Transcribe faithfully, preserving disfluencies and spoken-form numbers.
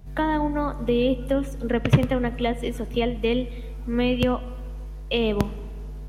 Cada uno de estos representa una clase social del medioevo.